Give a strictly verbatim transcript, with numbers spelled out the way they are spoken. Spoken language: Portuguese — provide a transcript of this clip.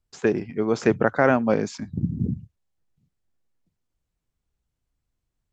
Sei, eu gostei pra caramba esse.